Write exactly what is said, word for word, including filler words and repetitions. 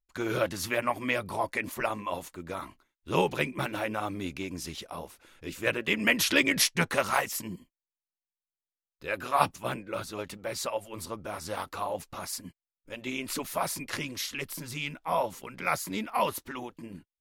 Gehört, es wäre noch mehr Grog in Flammen aufgegangen. So bringt man eine Armee gegen sich auf. Ich werde den Menschling in Stücke reißen. Der Grabwandler sollte besser auf unsere Berserker aufpassen. Wenn die ihn zu fassen kriegen, schlitzen sie ihn auf und lassen ihn ausbluten.